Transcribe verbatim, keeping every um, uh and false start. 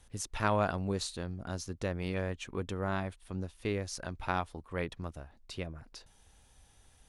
His power and wisdom as the demiurge were derived from the fierce and powerful Great Mother, Tiamat.